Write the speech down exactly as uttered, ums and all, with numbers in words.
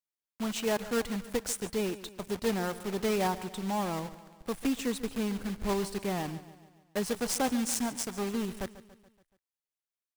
When she had heard him fix the date of the dinner for the day after tomorrow, her features became composed again, as if a sudden sense of relief had